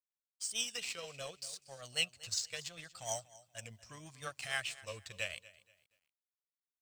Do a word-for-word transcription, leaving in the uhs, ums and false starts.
See the show notes for a link to schedule your call and improve your cash flow today.